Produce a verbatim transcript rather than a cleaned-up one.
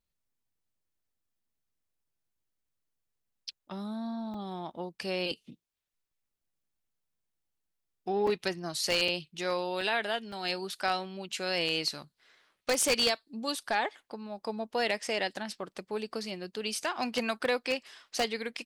Ah, ok. Uy, pues no sé, yo la verdad no he buscado mucho de eso. Pues sería buscar cómo, cómo poder acceder al transporte público siendo turista, aunque no creo que, o sea, yo creo que